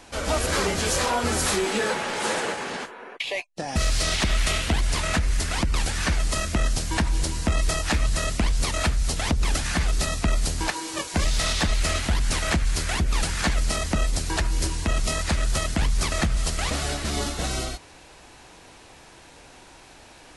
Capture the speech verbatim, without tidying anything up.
I just wanna see you shake that.